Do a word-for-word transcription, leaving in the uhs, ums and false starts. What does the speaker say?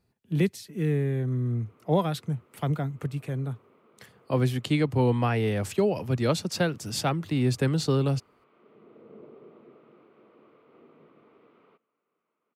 lidt øh, overraskende fremgang på de kanter. Og hvis vi kigger på Mariager Fjord, hvor de også har talt samtlige stemmesedler,